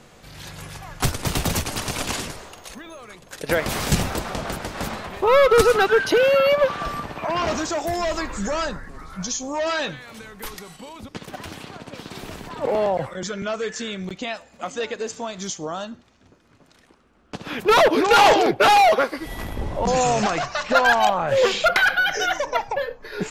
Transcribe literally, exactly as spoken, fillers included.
It's right. Oh, there's another team! Oh, there's a whole other run! Just run! Oh, there's another team. We can't. I feel like at this point, just run. No! No! No! Oh my gosh!